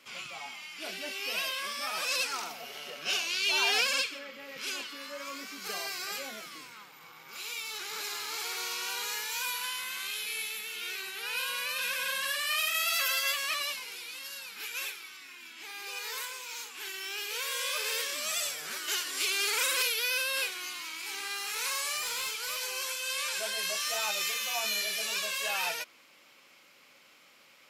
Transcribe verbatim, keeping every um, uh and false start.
야, 됐어. 야, 야, ti faccio vedere, ti faccio vedere come si gioca. Date il doppiato, che donne che date il doppiato.